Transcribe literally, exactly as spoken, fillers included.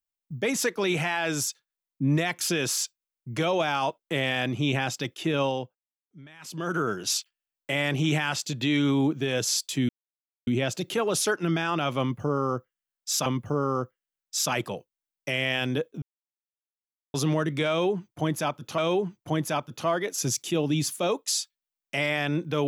basically has Nexus go out and he has to kill mass murderers. And he has to do this to, he has to kill a certain amount of them per, some per cycle. And tells him where to go, points out the toe, points out the target, says, kill these folks. And the